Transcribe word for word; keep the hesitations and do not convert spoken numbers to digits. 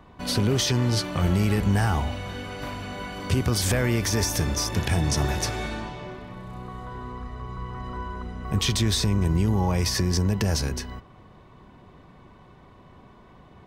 Solutions are needed now. People's very existence depends on it. Introducing a new oasis in the desert.